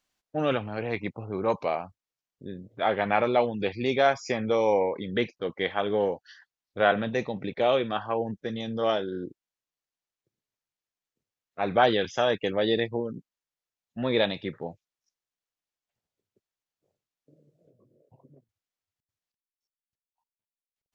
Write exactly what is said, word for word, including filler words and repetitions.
uno de los mejores equipos de Europa, mm, a ganar la Bundesliga siendo invicto, que es algo realmente complicado y más aún teniendo al, al Bayern, ¿sabe? Que el Bayern es un muy gran equipo.